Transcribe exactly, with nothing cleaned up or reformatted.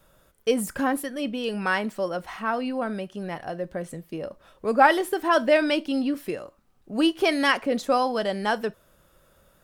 is constantly being mindful of how you are making that other person feel, regardless of how they're making you feel. We cannot control what another